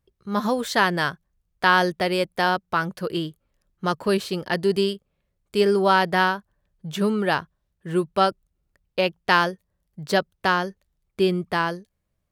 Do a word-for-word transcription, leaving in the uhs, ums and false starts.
ꯃꯍꯧꯁꯥꯅ ꯇꯥꯜ ꯇꯔꯦꯠꯇ ꯄꯥꯡꯊꯣꯛꯏ, ꯃꯈꯣꯏꯁꯤꯡ ꯑꯗꯨꯗꯤ ꯇꯤꯜꯋꯥꯗꯥ, ꯓꯨꯝꯔꯥ, ꯔꯨꯄꯛ, ꯑꯦꯛꯇꯥꯜ, ꯖꯞꯇꯥꯜ, ꯇꯤꯟꯇꯥꯜ꯫